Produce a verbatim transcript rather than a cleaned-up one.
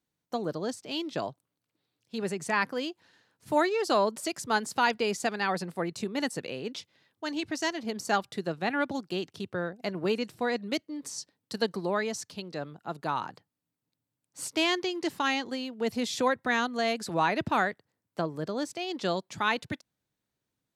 the littlest angel. He was exactly four years old, six months, five days, seven hours, and forty-two minutes of age when he presented himself to the venerable gatekeeper and waited for admittance to the glorious kingdom of God. Standing defiantly with his short brown legs wide apart, the littlest angel tried to pretend